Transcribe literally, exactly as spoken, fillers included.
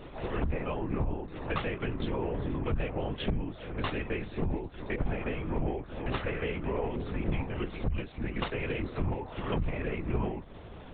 They don't know that they've been told, but they won't choose. They say they sold, they play they rule, they say they grow. See, these rich splits, niggas say they sold. Okay, they know.